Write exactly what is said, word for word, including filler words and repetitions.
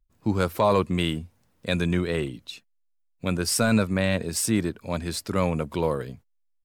who have followed me in the new age, when the Son of Man is seated on his throne of glory.